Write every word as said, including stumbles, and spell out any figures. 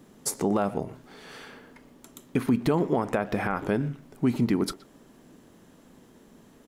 the level. If we don't want that to happen, we can do what's